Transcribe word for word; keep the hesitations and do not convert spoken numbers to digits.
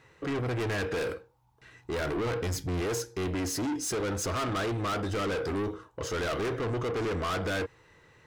පියවර ගෙන ඇත. ඒ අනුව S B S, A B C, seven සහ nine මාධ්‍ය ජාල ඇතුළු ඔස්ට්‍රේලියාවේ ප්‍රමුඛ පෙළේ මාධ්‍ය